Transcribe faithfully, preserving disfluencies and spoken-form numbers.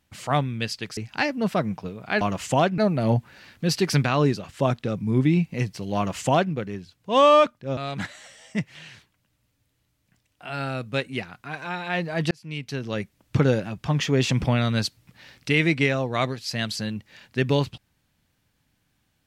from Mystics. I have no fucking clue. I had a lot of fun. I don't know. Mystics and Bally is a fucked up movie. It's a lot of fun, but it's fucked up. Um, uh, but yeah, I, I I just need to like put a, a punctuation point on this. David Gale, Robert Sampson, they both